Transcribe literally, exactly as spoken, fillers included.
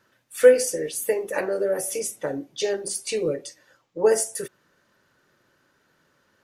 Fraser sent another assistant, John Stewart, west to